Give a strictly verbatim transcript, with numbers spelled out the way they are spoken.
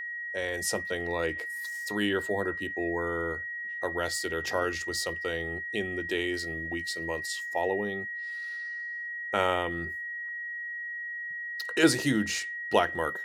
and something like three or four hundred people were arrested or charged with something in the days and weeks and months following. Um, it was a huge black mark